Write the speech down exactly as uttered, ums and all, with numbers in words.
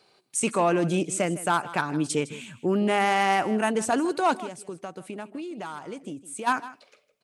psicologi senza camice. Un, eh, un grande saluto a chi ha ascoltato fino a qui da Letizia